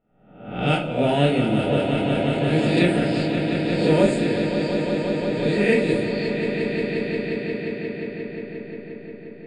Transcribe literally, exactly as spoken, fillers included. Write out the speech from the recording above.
Not volume. There's a difference. So what's the difference? It's ridiculous.